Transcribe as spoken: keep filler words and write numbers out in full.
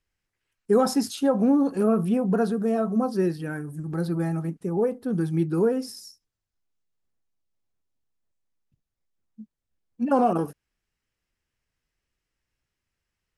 Eu assisti algum, eu vi o Brasil ganhar algumas vezes já. Eu vi o Brasil ganhar em noventa e oito, dois mil e dois. Não, não, não.